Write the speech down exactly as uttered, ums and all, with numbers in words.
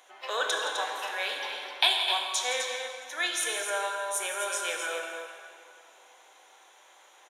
oh double double three, eight one two, three zero zero zero.